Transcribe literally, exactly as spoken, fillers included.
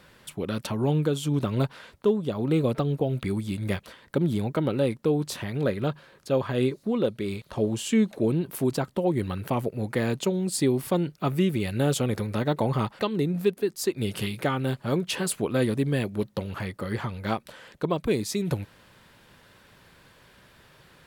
活啊 Taronga Zoo 等咧都有呢個燈光表演嘅。咁而我今日咧亦都請嚟啦，就係 Wullaby 圖書館負責多元文化服務嘅鍾少芬阿 Vivian 咧上嚟同大家講下今年 Vivid Sydney 期間咧響 Chatswood 咧有啲咩活動係舉行噶。咁啊，不如先同